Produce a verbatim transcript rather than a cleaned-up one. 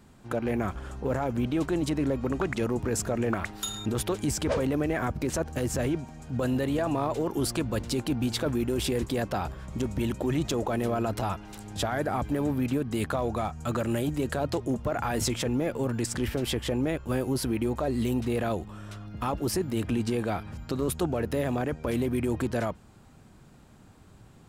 कर लेना और हाँ, वीडियो के नीचे दिखे लाइक बटन को जरूर प्रेस कर लेना। दोस्तों इसके पहले मैंने आपके साथ ऐसा ही बंदरिया माँ और उसके बच्चे के बीच का वीडियो शेयर किया था जो बिल्कुल ही चौंकाने वाला था। शायद आपने वो वीडियो देखा होगा, अगर नहीं देखा तो ऊपर आई सेक्शन में और डिस्क्रिप्शन सेक्शन में मैं उस वीडियो का लिंक दे रहा हूँ, आप उसे देख लीजिएगा। तो दोस्तों बढ़ते हैं हमारे पहले वीडियो की तरफ।